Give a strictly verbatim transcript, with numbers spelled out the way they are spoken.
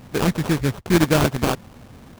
The usher says there's security guards about